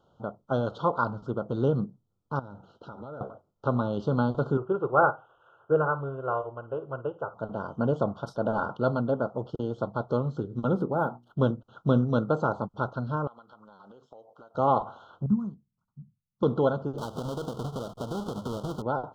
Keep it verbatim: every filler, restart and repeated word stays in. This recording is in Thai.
แบบเออชอบอ่านหนังสือแบบเป็นเล่มอ่าถามว่าแบบทำไมใช่ไหมก็คือรู้สึกว่าเวลามือเรามันได้มันได้จับกระดาษมันได้สัมผัสกระดาษแล้วมันได้แบบโอเคสัมผัสตัวหนังสือมันรู้สึกว่าเหมือนเหมือนเหมือนประสาทสัมผัสทั้งห้าเรามันทำงานได้ครบแล้วก็ด้วยส่วนตัวนะคืออาจจะไม่ได้เป็นตัวนักแสดงแต่ด้วยส่วนตัวรู้สึกว่า